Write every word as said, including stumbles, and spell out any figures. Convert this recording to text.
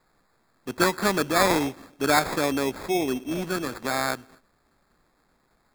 But there'll come a day that I shall know fully, even as God